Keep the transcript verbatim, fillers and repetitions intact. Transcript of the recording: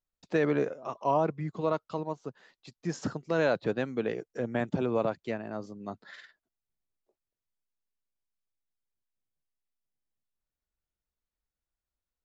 işte böyle ağır büyük olarak kalması ciddi sıkıntılar yaratıyor değil mi böyle e, mental olarak yani en azından.